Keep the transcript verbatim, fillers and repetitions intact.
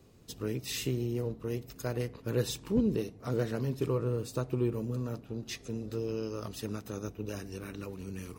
proiect și e un proiect care răspunde angajamentelor statului român atunci când am semnat tratatul de aderare la Uniunea Europeană.